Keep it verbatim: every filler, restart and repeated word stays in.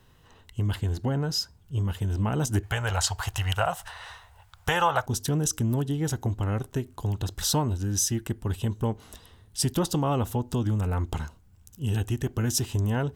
Imágenes buenas, imágenes malas, depende de la subjetividad. Pero la cuestión es que no llegues a compararte con otras personas. Es decir, que por ejemplo, si tú has tomado la foto de una lámpara y a ti te parece genial